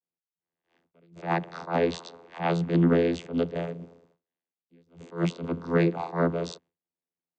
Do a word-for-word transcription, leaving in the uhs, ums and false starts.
that Christ has been raised from the dead. He is the first of a great harvest.